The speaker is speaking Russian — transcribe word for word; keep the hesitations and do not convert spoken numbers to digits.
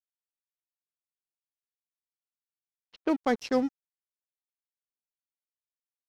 Что почем?